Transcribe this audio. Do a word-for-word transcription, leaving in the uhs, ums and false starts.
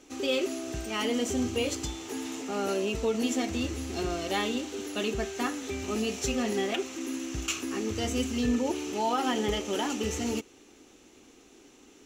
तेल, आले लसूण पेस्ट, हे फोडणीसाठी राई, कढीपत्ता व मिरची घालणार आहे आणि तसेच लिंबू, ओवा घालणार आहे थोडा, बेसन